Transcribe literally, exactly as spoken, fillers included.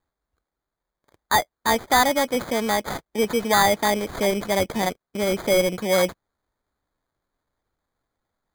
I, I've thought about this so much, which is why I found it strange that I can't really say it into words.